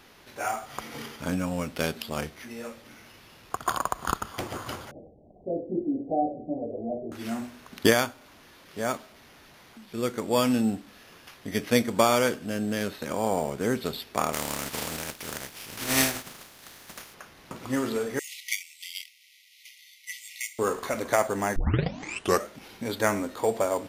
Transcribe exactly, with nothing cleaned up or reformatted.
Stop. I know what that's like. Yep. Yeah, yeah. You look at one and you can think about it, and then they'll say, "Oh, there's a spot I want to go in that direction." Yeah. Here was a here where cut the copper mic is down in the coal pile.